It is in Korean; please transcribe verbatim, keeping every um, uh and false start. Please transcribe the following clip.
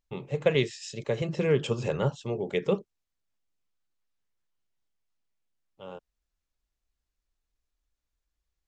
음, 헷갈리니까 힌트를 줘도 되나? 스무고개도? 아,